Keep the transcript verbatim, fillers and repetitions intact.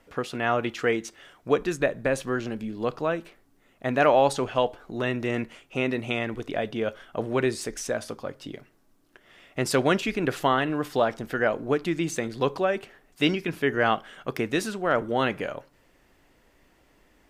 personality traits. What does that best version of you look like? And that'll also help lend in hand in hand with the idea of what does success look like to you. And so once you can define and reflect and figure out what do these things look like, then you can figure out, okay, this is where I want to go.